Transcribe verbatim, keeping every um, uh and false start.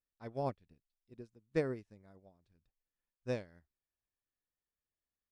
I wanted it. It is the very thing I wanted. There.